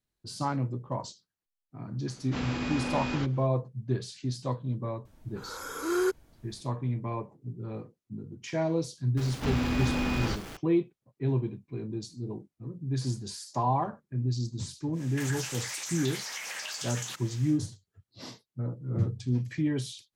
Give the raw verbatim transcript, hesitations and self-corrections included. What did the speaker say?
the sign of the cross. Uh, just to, he's talking about this. He's talking about this. He's talking about the, the, the chalice, and this is, this is a plate, elevated plate. This little, this is the star, and this is the spoon, and there is also a spear that was used uh, uh, to pierce